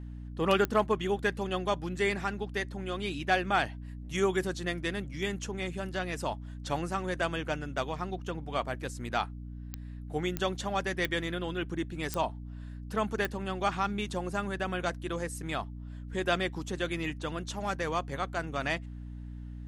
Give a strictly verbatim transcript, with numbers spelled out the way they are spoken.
도널드 트럼프 미국 대통령과 문재인 한국 대통령이 이달 말 뉴욕에서 진행되는 유엔 총회 현장에서 정상회담을 갖는다고 한국 정부가 밝혔습니다. 고민정 청와대 대변인은 오늘 브리핑에서 트럼프 대통령과 한미 정상회담을 갖기로 했으며 회담의 구체적인 일정은 청와대와 백악관 간에